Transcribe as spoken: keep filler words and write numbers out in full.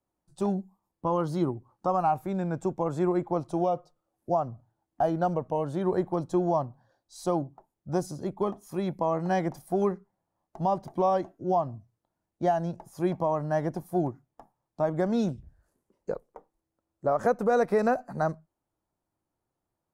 two power zero. طبعا عارفين ان two power zero equal to what? one. أي number power zero equal to one. So this is equal three power negative four multiply one. يعني three power negative four. طيب جميل. يلا لو أخدت بالك هنا احنا